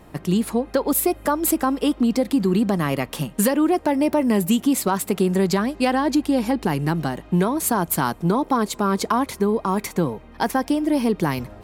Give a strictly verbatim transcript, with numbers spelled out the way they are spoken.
तकलीफ हो तो उससे कम से कम एक मीटर की दूरी बनाए रखें। जरूरत पड़ने पर नजदीकी स्वास्थ्य केंद्र जाएं या राज्य के हेल्पलाइन नंबर नौ सात सात नौ पाँच पाँच आठ दो आठ दो अथवा केंद्र हेल्पलाइन